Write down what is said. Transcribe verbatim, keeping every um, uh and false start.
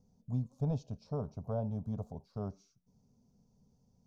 we finished a church, a brand new, beautiful church